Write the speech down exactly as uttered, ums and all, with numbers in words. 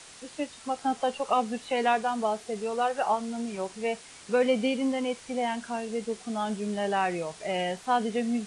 Dışarı çıkmaktan hatta çok absürt şeylerden bahsediyorlar ve anlamı yok ve böyle derinden etkileyen, kalbe dokunan cümleler yok. Ee, sadece müzik